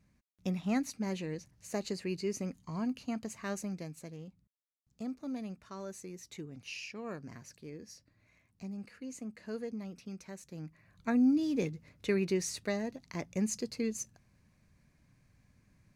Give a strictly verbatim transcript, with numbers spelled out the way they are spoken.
Enhanced measures such as reducing on-campus housing density, implementing policies to ensure mask use, and increasing COVID nineteen testing are needed to reduce spread at institutes.